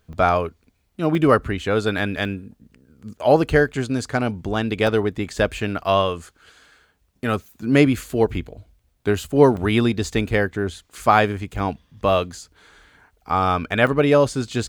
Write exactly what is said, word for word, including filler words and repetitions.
about, you know, we do our pre-shows, and, and, and all the characters in this kind of blend together with the exception of, you know, maybe four people. There's four really distinct characters, five if you count Bugs. Um, and everybody else is just